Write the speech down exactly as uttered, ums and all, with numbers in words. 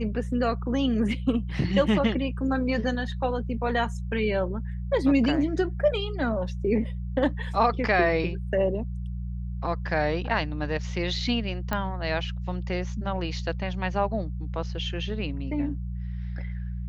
tipo assim de óculos, e ele só queria que uma miúda na escola tipo olhasse para ele, mas okay. miudinhos muito pequeninos, tipo. Ok. Fico, sério. Ok. Ai, numa deve ser giro, então. Eu acho que vou meter esse na lista. Tens mais algum que me possas sugerir, amiga? Sim.